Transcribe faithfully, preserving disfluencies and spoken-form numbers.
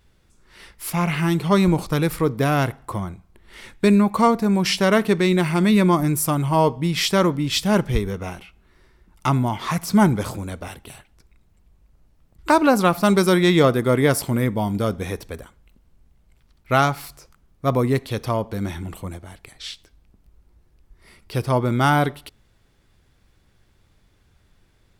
فرهنگ‌های مختلف رو درک کن. به نکات مشترک بین همه ما انسان‌ها بیشتر و بیشتر پی ببر. اما حتماً به خونه برگرد. قبل از رفتن بذار یه یادگاری از خونه بامداد بهت بدم. رفت و با یک کتاب به مهمون خونه برگشت. کتاب مرگ